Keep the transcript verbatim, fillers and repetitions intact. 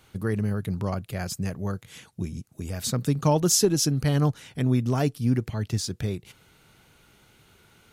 the Great American Broadcast Network. We we have something called a Citizen Panel, and we'd like you to participate.